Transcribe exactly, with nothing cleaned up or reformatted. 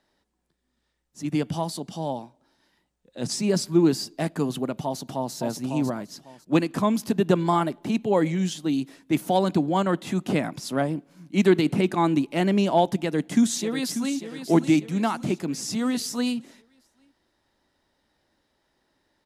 See, the Apostle Paul, uh, C S Lewis echoes what Apostle Paul says, Apostle and he Paul writes, Paul when it comes to the demonic, people are usually, they fall into one or two camps, right? Either they take on the enemy altogether too seriously, too seriously or they do not take him seriously.